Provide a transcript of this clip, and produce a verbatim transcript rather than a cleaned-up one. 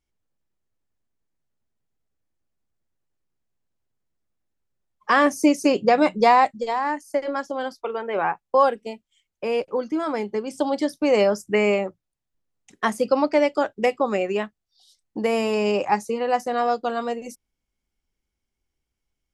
Ah, sí, sí, ya, me, ya, ya sé más o menos por dónde va, porque eh, últimamente he visto muchos videos de, así como que de, co- de comedia, de así relacionado con la medicina